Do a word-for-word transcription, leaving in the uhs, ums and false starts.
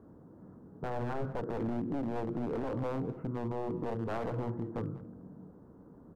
Now, separately, it will be a lot more achievable than the other whole system.